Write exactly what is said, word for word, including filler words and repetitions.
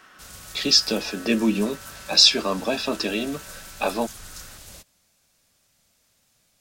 Christophe Desbouillons assure un bref intérim avant